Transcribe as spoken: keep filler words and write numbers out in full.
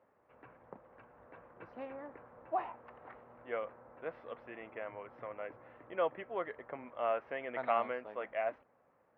His hair, whack. Yo, this obsidian camo is so nice. You know, people are com uh, saying in the comments, like, like ask.